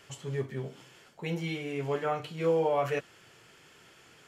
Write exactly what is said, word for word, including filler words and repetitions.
studio più, quindi voglio anch'io avere